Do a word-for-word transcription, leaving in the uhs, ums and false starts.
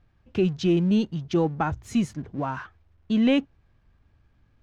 keje ní ìjọ Baptist wà. Ilé